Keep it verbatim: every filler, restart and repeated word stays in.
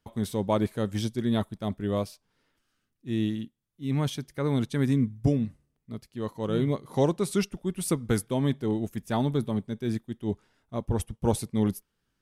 Ако ни се обадиха, виждате ли някой там при вас? И имаше, така да го наречем, един бум на такива хора. Има хората също, които са бездомните, официално бездомните, не тези, които а, просто просят на улицата.